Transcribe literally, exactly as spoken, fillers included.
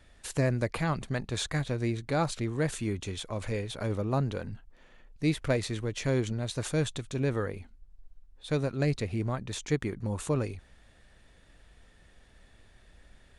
If then the Count meant to scatter these ghastly refuges of his over London, these places were chosen as the first of delivery, so that later he might distribute more fully.